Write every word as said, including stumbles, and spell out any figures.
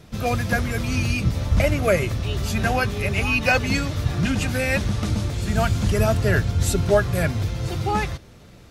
Going to W W E anyway. So you know what? In A E W, New Japan, so you know what? Get out there. Support them. Support